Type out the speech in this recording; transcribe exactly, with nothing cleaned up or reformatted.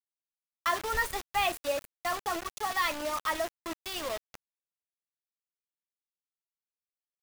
Algunas especies causan mucho daño a los cultivos.